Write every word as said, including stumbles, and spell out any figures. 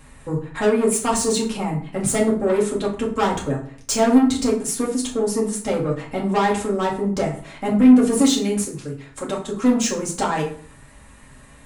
Hurry as fast as you can and send a boy for Doctor Brightwell. Tell him to take the swiftest horse in the stable and ride for life and death, and bring the physician instantly, for Doctor Grimshaw is dying."